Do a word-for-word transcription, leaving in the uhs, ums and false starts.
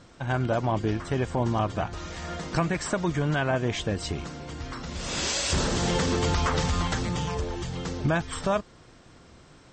həm də mobil telefonlarda. Kontekstdə bugün nələr eşidəcəyik? Məhdudlar